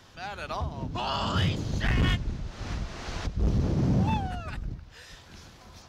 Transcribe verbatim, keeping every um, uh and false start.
bad at all. Holy shit!